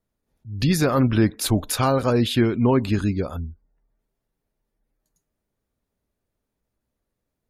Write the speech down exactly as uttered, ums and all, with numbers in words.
Dieser Anblick zog zahlreiche Neugierige an.